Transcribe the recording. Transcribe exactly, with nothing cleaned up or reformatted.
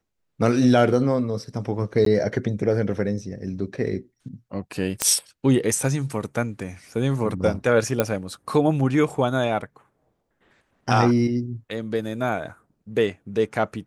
No, la verdad no, no sé tampoco a qué, a qué pintura hacen referencia. El duque, Ok. Uy, esta es importante. Esta es va. importante, a ver si la sabemos. ¿Cómo murió Juana de Arco? A. Ahí, Envenenada. B. Decapitada.